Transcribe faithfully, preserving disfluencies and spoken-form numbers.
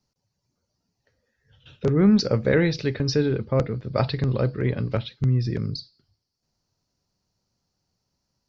The rooms are variously considered a part of the Vatican Library and Vatican Museums.